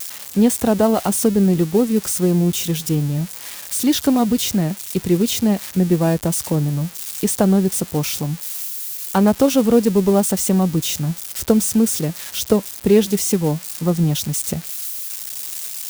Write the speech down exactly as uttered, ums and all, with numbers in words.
не страдала особенной любовью к своему учреждению. Слишком обычное и привычное набивает оскомину и становится пошлым. Она тоже вроде бы была совсем обычна, в том смысле, что, прежде всего, во внешности.